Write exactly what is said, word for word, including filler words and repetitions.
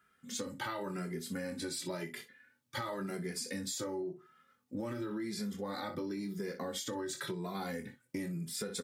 some power nuggets, man, just like power nuggets. And so one of the reasons why I believe that our stories collide in such a